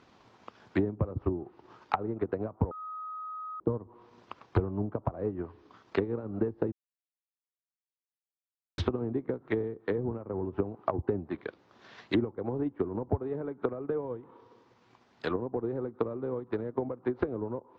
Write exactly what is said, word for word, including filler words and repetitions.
Viven para su alguien que tenga protector, pero nunca para ellos. Qué grandeza. Y eso nos indica que es una revolución auténtica. Y lo que hemos dicho, el uno por diez electoral de hoy, el uno por diez electoral de hoy tiene que convertirse en el uno